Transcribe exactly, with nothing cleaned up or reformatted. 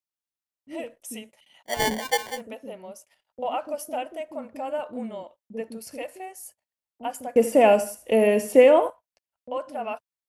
Sí, em- empecemos. O acostarte con cada uno de tus jefes hasta que seas eh, C E O o trabajar